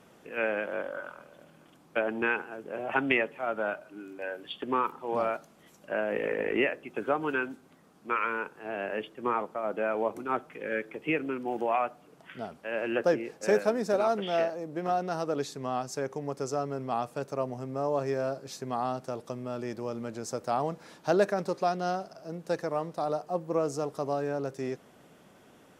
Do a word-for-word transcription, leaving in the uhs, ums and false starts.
بأن أهمية هذا الاجتماع هو يأتي تزامنا مع اجتماع القادة، وهناك كثير من الموضوعات. نعم. التي طيب سيد خميس، الآن بما أن هذا الاجتماع سيكون متزامن مع فترة مهمة وهي اجتماعات القمة لدول مجلس التعاون، هل لك أن تطلعنا أنت كرمت على أبرز القضايا التي